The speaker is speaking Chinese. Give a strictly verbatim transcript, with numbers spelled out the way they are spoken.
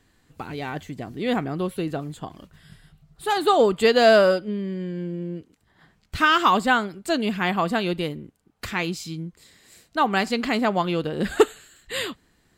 把他压下去这样子，因为他们俩都睡一张床了。虽然说我觉得嗯他好像这女孩好像有点开心，那我们来先看一下网友的